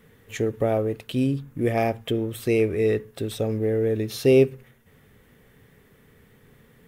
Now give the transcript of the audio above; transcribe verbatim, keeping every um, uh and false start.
your private key, you have to save it to somewhere really safe.